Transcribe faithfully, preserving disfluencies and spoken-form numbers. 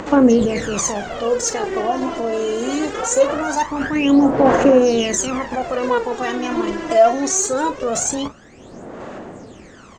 Família aqui, são todos católicos e sempre nós acompanhamos, porque sempre procuramos acompanhar minha mãe. É um santo assim